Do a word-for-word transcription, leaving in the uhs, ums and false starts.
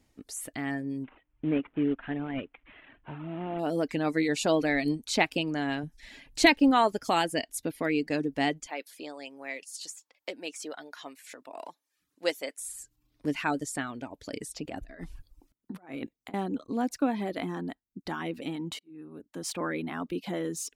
and makes you kind of like, oh, looking over your shoulder and checking the, checking all the closets before you go to bed type feeling where it's just, it makes you uncomfortable with its, with how the sound all plays together. Right. And let's go ahead and dive into the story now, because